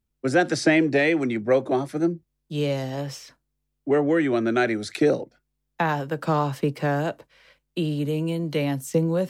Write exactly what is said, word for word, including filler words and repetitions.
Was that the same day when you broke off with him? Yes. Where were you on the night he was killed? At the coffee cup, eating and dancing with